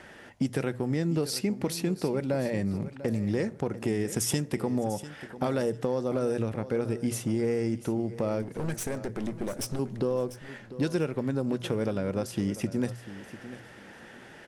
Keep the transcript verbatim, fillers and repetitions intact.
Y te recomiendo cien por ciento verla en, en inglés porque se siente como habla de todo, habla de los raperos de E C A, Tupac, una excelente película, Snoop Dogg. Yo te la recomiendo mucho verla, la verdad, si, si tienes